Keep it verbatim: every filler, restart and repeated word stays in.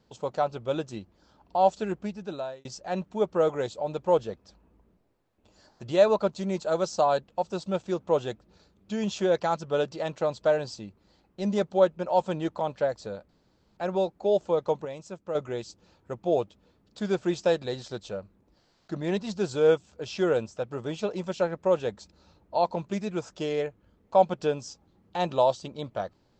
for accountability after repeated delays and poor progress on the project. The D A will continue its oversight of the Smithfield project to ensure accountability and transparency in the appointment of a new contractor, and will call for a comprehensive progress report to the Free State Legislature. Communities deserve assurance that provincial infrastructure projects are completed with care, competence, and lasting impact.